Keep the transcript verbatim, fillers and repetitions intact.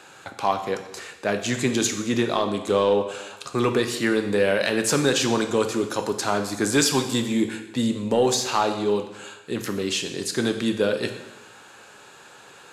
pocket that you can just read it on the go, a little bit here and there, and it's something that you want to go through a couple times because this will give you the most high yield information. It's going to be the if